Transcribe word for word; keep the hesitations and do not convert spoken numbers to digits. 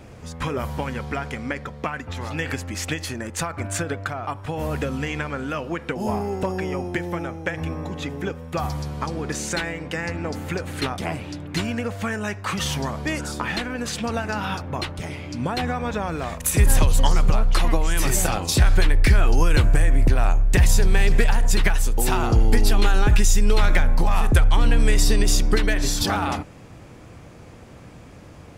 Just pull up on your block and make a body drop. Niggas be snitching, they talking to the cop. I pour the lean, I'm in love with the wall. Fucking your bitch from the back in Gucci flip flop. I'm with the same gang, no flip flop. These niggas fighting like Chris Rock. Bitch, I have in the smoke like a hot box. My leg got my jaw locked. Tito's on the block, Coco in my sock. Chop in the cut with a baby Glock. That's your main bitch, I just got some top. Bitch on my line cause she knew I got guap. Hit the on the mission and she bring back the job.